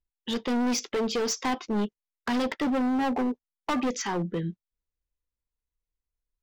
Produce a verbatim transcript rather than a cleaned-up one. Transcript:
że ten list będzie ostatni, ale gdybym mógł, obiecałbym.